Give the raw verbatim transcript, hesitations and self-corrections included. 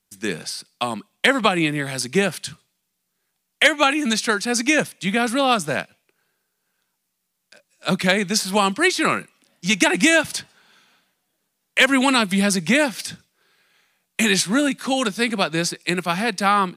this. Um, everybody in here has a gift. Everybody in this church has a gift. Do you guys realize that? Okay, this is why I'm preaching on it. You got a gift. Every one of you has a gift. And it's really cool to think about this. And if I had time